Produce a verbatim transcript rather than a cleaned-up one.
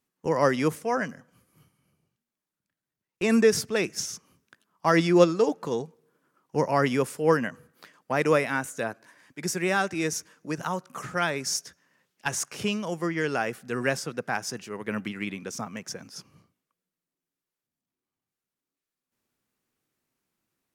Or are you a foreigner? In this place, are you a local or are you a foreigner? Why do I ask that? Because the reality is, without Christ as king over your life, the rest of the passage where we're going to be reading does not make sense.